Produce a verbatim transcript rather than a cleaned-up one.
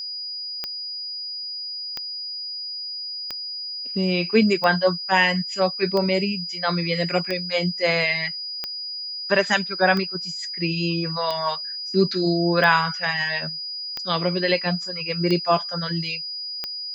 Sì, quindi quando penso a quei pomeriggi, no, mi viene proprio in mente, per esempio, Caro amico ti scrivo, Sutura, cioè sono proprio delle canzoni che mi riportano lì.